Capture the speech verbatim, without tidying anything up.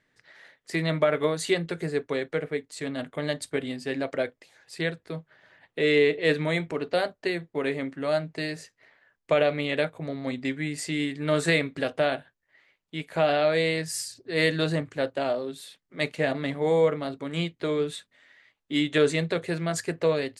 Sin embargo, siento que se puede perfeccionar con la experiencia y la práctica, ¿cierto? Eh, es muy importante, por ejemplo, antes para mí era como muy difícil, no sé, emplatar. Y cada vez eh, los emplatados me quedan mejor, más bonitos. Y yo siento que es más que todo de,